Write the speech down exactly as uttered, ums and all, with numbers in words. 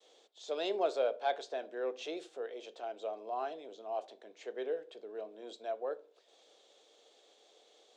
Salim was a Pakistan bureau chief for Asia Times Online. He was an often contributor to the Real News Network.